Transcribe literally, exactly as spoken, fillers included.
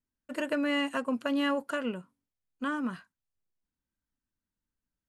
Yo creo que me acompañe a buscarlo, nada más.